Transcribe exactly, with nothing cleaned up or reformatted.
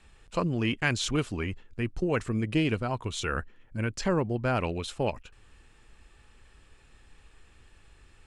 Suddenly and swiftly they poured from the gate of Alcocer, and a terrible battle was fought.